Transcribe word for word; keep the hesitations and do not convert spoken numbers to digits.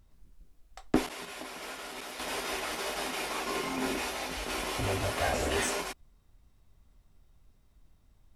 Oh my God, guys.